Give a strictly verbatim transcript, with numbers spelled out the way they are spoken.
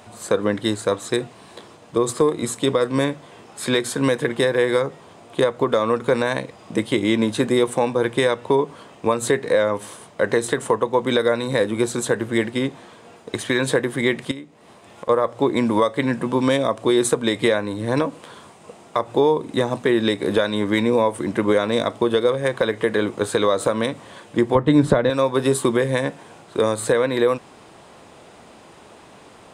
Servant के हिसाब से। दोस्तों इसके बाद में सिलेक्शन मेथड क्या रहेगा कि आपको डाउनलोड करना है। देखिए ये नीचे दिए फॉर्म भर के आपको वन सेट अटेस्टेड फ़ोटोकॉपी लगानी है एजुकेशन सर्टिफिकेट की, एक्सपीरियंस सर्टिफिकेट की, और आपको इन वॉक इन इंटरव्यू में आपको ये सब लेके आनी है ना। आपको यहाँ पे ले जानी है वेन्यू ऑफ इंटरव्यू, यानी आपको जगह है कलेक्टेड सिलवासा में। रिपोर्टिंग साढ़े नौ बजे सुबह है, सेवन इलेवन